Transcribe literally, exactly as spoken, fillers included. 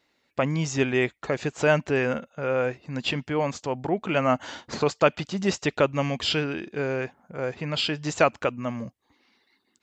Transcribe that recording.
понизили коэффициенты э, на чемпионство Бруклина со ста пятидесяти к одному к ши, э, э, и на шестьдесят к одному.